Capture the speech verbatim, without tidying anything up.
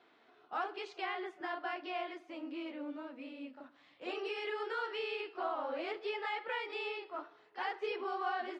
O kiškelis nabagėlis ingirių nuvyko, ingirių nuvyko ir tinai pranyko, kad jį buvo vis